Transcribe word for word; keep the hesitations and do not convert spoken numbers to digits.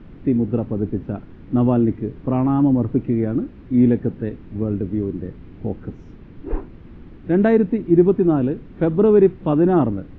മുദ്ര പതിപ്പിച്ച നവാൽനിക്ക് പ്രണാമമർപ്പിക്കുകയാണ് ഈ ലക്കത്തെ വേൾഡ് വ്യൂവിൻ്റെ ഫോക്കസ്. രണ്ടായിരത്തി ഇരുപത്തിനാല് ഫെബ്രുവരി പതിനാറിന്